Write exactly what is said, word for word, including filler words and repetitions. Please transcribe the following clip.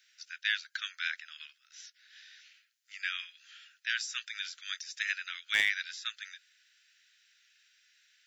is that there's a comeback in all of us. You know, there's something that is going to stand in our way, that is something that